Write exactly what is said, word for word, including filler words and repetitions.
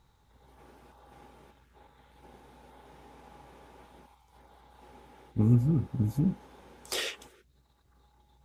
Mhm, mhm.